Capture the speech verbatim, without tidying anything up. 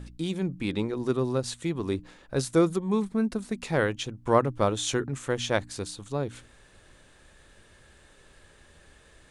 even beating a little less feebly, as though the movement of the carriage had brought about a certain fresh access of life.